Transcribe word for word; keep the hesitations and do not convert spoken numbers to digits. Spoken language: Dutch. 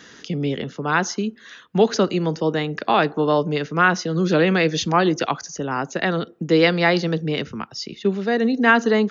meer informatie. Mocht dan iemand wel denken, oh, ik wil wel wat meer informatie, dan hoef je alleen maar even een smiley erachter te laten en dan D M jij ze met meer informatie. Ze hoeven verder niet na te denken